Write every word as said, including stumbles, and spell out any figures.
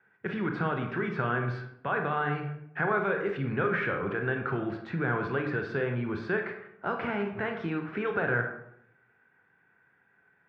If you were tardy three times, bye-bye. However, if you no-showed and then called two hours later saying you were sick, okay, thank you, feel better.